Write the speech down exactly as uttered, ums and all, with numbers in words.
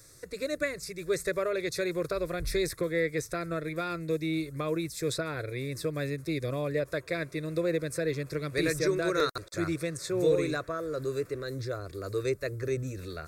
Che ne pensi di queste parole che ci ha riportato Francesco, che, che stanno arrivando di Maurizio Sarri? Insomma, hai sentito, no? Gli attaccanti non dovete pensare ai centrocampisti, andate sui difensori. Voi la palla dovete mangiarla, dovete aggredirla.